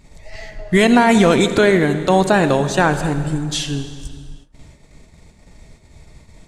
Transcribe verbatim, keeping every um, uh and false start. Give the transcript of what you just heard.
原来有一堆人都在楼下餐厅吃